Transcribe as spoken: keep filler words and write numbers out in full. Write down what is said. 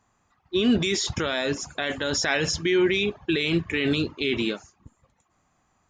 in these trials at the Salisbury Plain training area.